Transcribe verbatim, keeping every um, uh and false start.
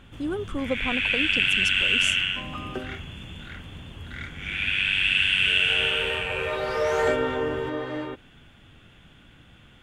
You improve upon acquaintance, Miss Brace.